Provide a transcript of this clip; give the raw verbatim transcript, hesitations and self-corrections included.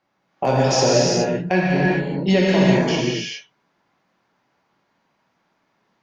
À Versailles, Albion et à Cambridge.